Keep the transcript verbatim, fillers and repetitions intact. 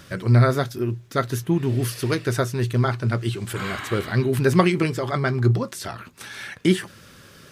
Und dann sagt, sagtest du, du rufst zurück, das hast du nicht gemacht, dann habe ich um Viertel nach zwölf angerufen. Das mache ich übrigens auch an meinem Geburtstag. Ich